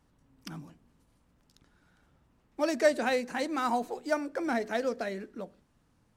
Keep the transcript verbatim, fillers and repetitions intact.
阿門。我哋繼續係睇馬可福音，今日係睇到第六